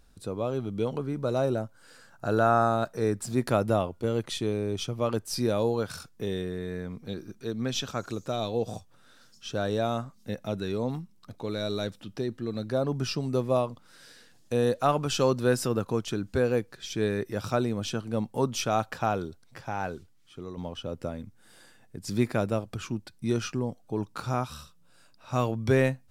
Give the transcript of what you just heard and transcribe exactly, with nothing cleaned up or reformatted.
צברי, וביום רביעי בלילה עלה צביקה הדר, פרק ששבר את שיא האורך, משך ההקלטה הארוך שהיה עד היום, הכל היה live to tape, לא נגענו בשום דבר, ארבע שעות ועשר דקות של פרק שיכל להימשך גם עוד שעה קל, קל, שלא לומר שעתיים. צביקה הדר פשוט יש לו כל כך הרבה